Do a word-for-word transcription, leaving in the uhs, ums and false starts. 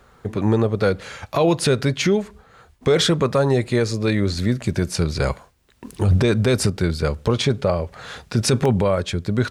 Мене питають, а оце ти чув? Перше питання, яке я задаю, звідки ти це взяв? Де, де це ти взяв? Прочитав? Ти це побачив? Тобі